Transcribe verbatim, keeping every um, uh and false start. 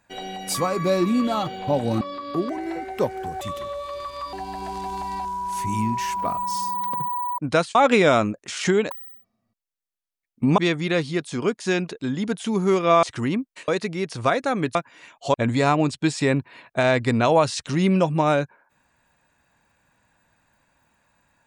Zwei Berliner Horror ohne Doktortitel. Viel Spaß. Das war Arian. Schön, dass wir wieder hier zurück sind. Liebe Zuhörer, Scream. Heute geht's weiter mit... Wir haben uns ein bisschen äh, genauer Scream nochmal...